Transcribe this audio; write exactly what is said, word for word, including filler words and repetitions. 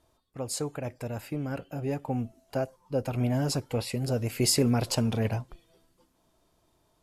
Però el seu caràcter efímer havia comptat determinades actuacions de difícil marxa enrere.